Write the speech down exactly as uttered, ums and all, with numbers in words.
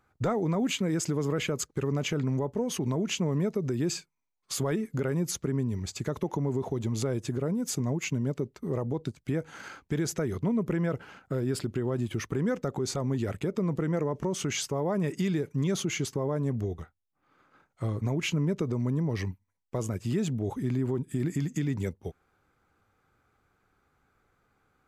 Да, у научного, если возвращаться к первоначальному вопросу, у научного метода есть свои границы применимости. Как только мы выходим за эти границы, научный метод работать перестает. Ну, например, если приводить уж пример такой самый яркий, это, например, вопрос существования или несуществования Бога. Научным методом мы не можем познать, есть Бог или, его, или, или, или нет Бога.